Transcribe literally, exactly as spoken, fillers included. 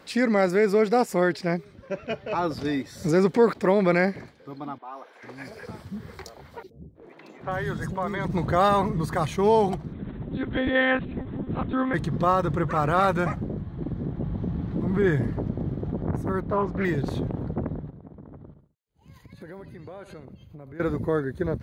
Tiro, mas às vezes hoje dá sorte, né? Às vezes. Às vezes o porco tromba, né? Tromba na bala. Tá aí os equipamentos no carro, dos cachorros. G P S, a turma equipada, preparada. Vamos ver. Sortar os bichos. Chegamos aqui embaixo, na beira do córrego aqui, na